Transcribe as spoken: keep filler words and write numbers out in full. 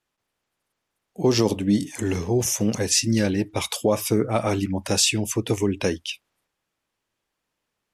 Aujourd'hui, le haut-fond est signalé par trois feux à alimentation photovoltaïque.